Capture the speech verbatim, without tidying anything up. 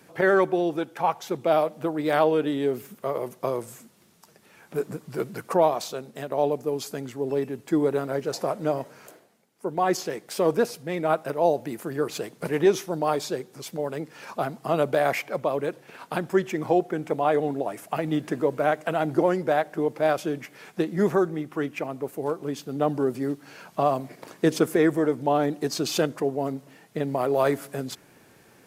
parable that talks about the reality of, of, of the, the, the cross and, and all of those things related to it. And I just thought, no, for my sake. So this may not at all be for your sake, but it is for my sake this morning. I'm unabashed about it. I'm preaching hope into my own life. I need to go back, and I'm going back to a passage that you've heard me preach on before, at least a number of you. Um, it's a favorite of mine. It's a central one in my life. And